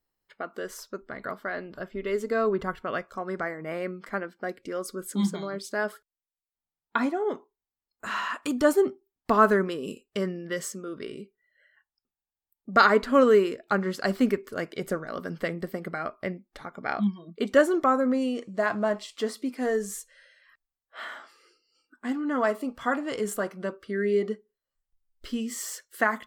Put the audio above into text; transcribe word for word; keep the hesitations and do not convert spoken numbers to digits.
about this with my girlfriend a few days ago. We talked about like Call Me By Your Name, kind of like deals with some mm-hmm. similar stuff. I don't, it doesn't bother me in this movie, but I totally understand. I think it's like, it's a relevant thing to think about and talk about. Mm-hmm. It doesn't bother me that much just because, I don't know, I think part of it is like the period piece factor